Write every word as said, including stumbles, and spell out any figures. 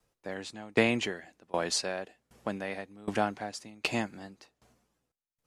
"There's no danger," the boy said, when they had moved on past the encampment.